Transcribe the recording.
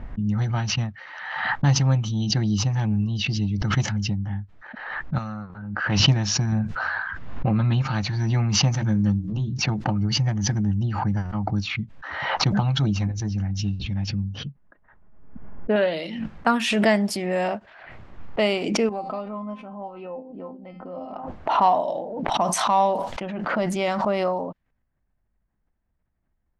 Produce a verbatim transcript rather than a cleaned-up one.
你会发现那些问题就以现在能力去解决都非常简单。嗯、呃，可惜的是，我们没法就是用现在的能力，就保留现在的这个能力回到过去，就帮助以前的自己来解决那些问题。对，当时感觉被就我高中的时候有有那个跑跑操，就是课间会有